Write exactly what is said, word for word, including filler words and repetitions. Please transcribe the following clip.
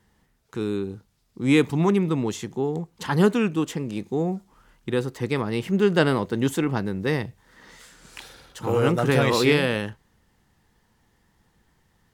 그 위에 부모님도 모시고 자녀들도 챙기고 이래서 되게 많이 힘들다는 어떤 뉴스를 봤는데 저는 어, 그래요. 예.